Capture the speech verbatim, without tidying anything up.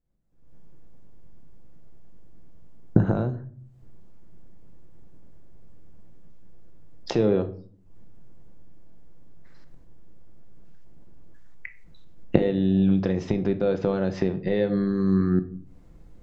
Ajá. Sí, obvio. El Ultra Instinto y todo esto, bueno, sí. Em,